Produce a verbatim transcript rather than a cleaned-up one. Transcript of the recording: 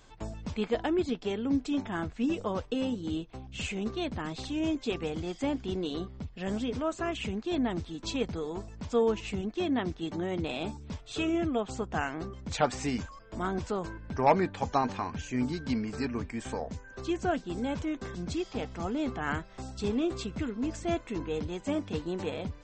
Diga America lungting kan V O A yi xunge dan xian jebe le zan dini rengri losa xunge namgi chedu zo xunge namgi ngone xian lopso dang chapsi mangzo romi topdang tang xunge gi mizi lo gyu so jizo yi ne tu kengji te zholen dan jelen chi gyul mixe junbe le zan te yinbe